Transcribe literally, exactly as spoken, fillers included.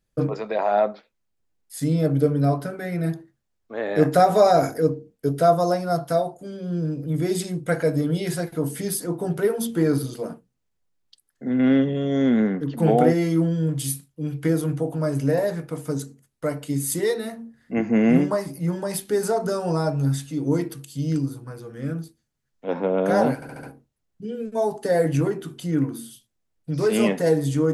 tô fazendo errado. Sim, abdominal também, né? Eu É. tava, eu, eu tava lá em Natal com, em vez de ir pra academia, sabe o que eu fiz? Eu comprei uns pesos lá. Hum, Eu que bom. comprei um, de- um peso um pouco mais leve para fazer, para aquecer, né? E um, Uhum. mais, e um mais pesadão lá, né? Acho que oito quilos, mais ou menos. Aham. Cara, um halter de oito quilos, com dois Sim. halteres de